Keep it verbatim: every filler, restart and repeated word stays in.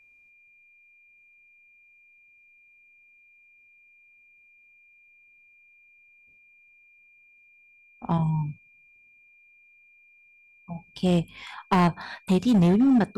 Ờ, ok. Ờ, thế thì nếu như mà